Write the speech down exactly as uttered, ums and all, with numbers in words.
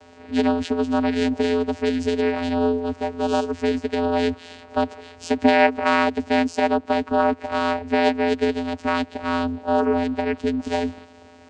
You know, she was not agreeing to the things that I know, affect a lot of the things that go away. But superb uh, defense set up by Clark, uh, very, very good in attack, um, ordering better team today.